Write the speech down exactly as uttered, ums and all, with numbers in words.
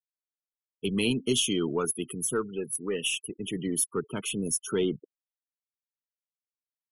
A main issue was the Conservatives' wish to introduce protectionist trade.